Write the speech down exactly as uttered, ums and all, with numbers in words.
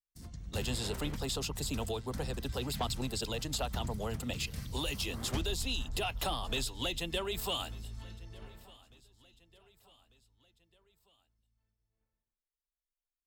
Legends is a free-to-play social casino. Void where prohibited. Play responsibly. Visit legends dot com for more information. Legends with a Z dot com is legendary fun.